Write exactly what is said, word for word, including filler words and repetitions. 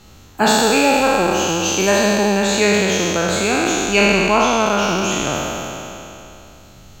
Estudia els recursos i les impugnacions de subvencions i en proposa la resolució.